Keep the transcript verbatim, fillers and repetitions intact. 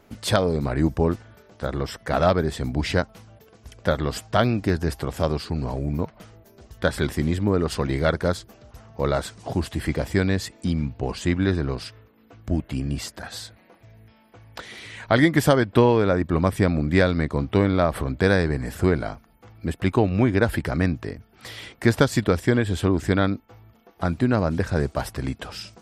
echado de Mariupol, tras los cadáveres en Bucha, tras los tanques destrozados uno a uno, tras el cinismo de los oligarcas o las justificaciones imposibles de los putinistas. Alguien que sabe todo de la diplomacia mundial me contó en la frontera de Venezuela, me explicó muy gráficamente, que estas situaciones se solucionan ante una bandeja de pastelitos.